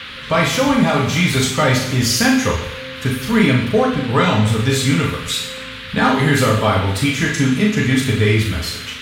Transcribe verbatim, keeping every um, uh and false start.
by showing how Jesus Christ is central to three important realms of this universe. Now here's our Bible teacher to introduce today's message.